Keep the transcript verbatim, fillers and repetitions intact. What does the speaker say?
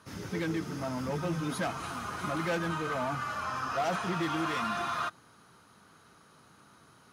ఎందుకంటే ఇప్పుడు మనం లోపల చూసాం, మల్లికార్జునపురం రాత్రి డెలివరీ అయింది.